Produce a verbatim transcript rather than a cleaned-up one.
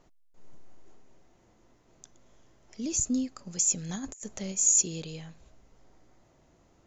лесник восемнадцатая серия